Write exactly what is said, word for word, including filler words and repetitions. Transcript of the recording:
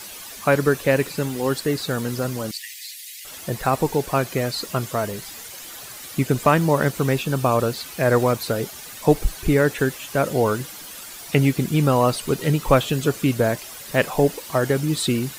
Heidelberg Catechism Lord's Day sermons on Wednesdays, and topical podcasts on Fridays. You can find more information about us at our website, hope p r church dot org, and you can email us with any questions or feedback at hope r w c